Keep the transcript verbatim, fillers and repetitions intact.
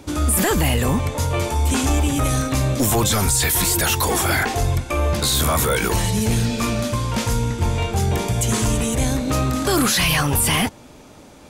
Z Wawelu. Uwodzące fistaszkowe. Z Wawelu. Poruszające.